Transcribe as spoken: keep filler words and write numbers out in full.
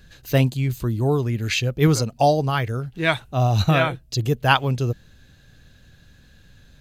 thank you for your leadership. It was an all-nighter yeah. Uh, yeah. to get that one to the